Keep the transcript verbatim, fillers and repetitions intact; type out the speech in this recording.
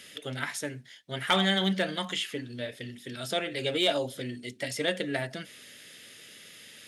تكون احسن، ونحاول انا وانت نناقش في ال في ال في الاثار الايجابيه او في التاثيرات اللي هتنفع